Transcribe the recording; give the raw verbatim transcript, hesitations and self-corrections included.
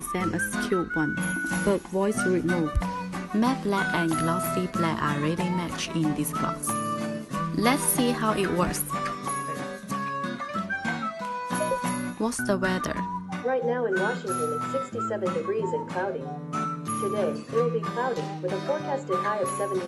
same as cube one, but voice removed. Matte black and glossy black are ready matched in this box. Let's see how it works. What's the weather? Right now in Washington it's sixty-seven degrees and cloudy. Today, it will be cloudy with a forecasted high of seventy.